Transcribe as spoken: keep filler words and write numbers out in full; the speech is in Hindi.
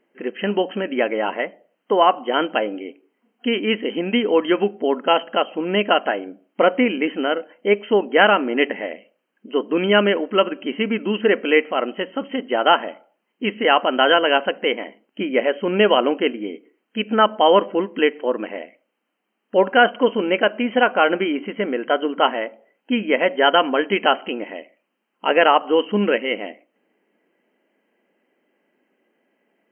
डिस्क्रिप्शन बॉक्स में दिया गया है, तो आप जान पाएंगे कि इस हिंदी ऑडियो बुक पॉडकास्ट का सुनने का टाइम प्रति लिसनर एक सौ ग्यारह मिनट है, जो दुनिया में उपलब्ध किसी भी दूसरे प्लेटफॉर्म से सबसे ज्यादा है। इससे आप अंदाजा लगा सकते हैं कि यह सुनने वालों के लिए कितना पावरफुल प्लेटफॉर्म है। पॉडकास्ट को सुनने का तीसरा कारण भी इसी से मिलता जुलता है कि यह ज्यादा मल्टीटास्किंग है। अगर आप जो सुन रहे हैं